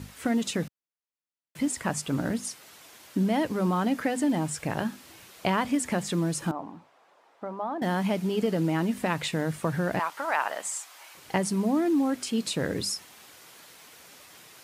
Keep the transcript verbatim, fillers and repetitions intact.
furniture. His customers met Romana Krzeneska at his customer's home. Romana had needed a manufacturer for her apparatus as more and more teachers